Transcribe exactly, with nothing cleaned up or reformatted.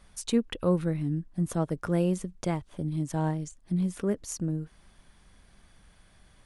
stooped over him and saw the glaze of death in his eyes and his lips move.